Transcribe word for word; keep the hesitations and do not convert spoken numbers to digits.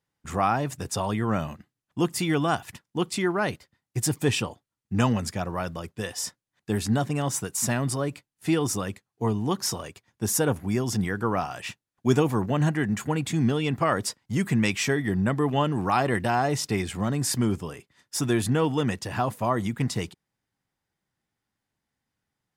Drive that's all your own. Look to your left. Look to your right. It's official. No one's got a ride like this. There's nothing else that sounds like, feels like, or looks like the set of wheels in your garage. With over one hundred twenty-two million parts, you can make sure your number one ride or die stays running smoothly. So there's no limit to how far you can take it.